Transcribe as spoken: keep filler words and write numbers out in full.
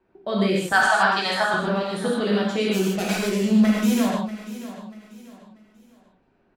Odessa stamattina è stato trovato sotto le macerie il cadavere di un bambino